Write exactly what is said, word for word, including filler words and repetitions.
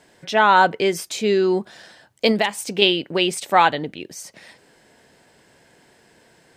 job is to investigate waste, fraud, and abuse.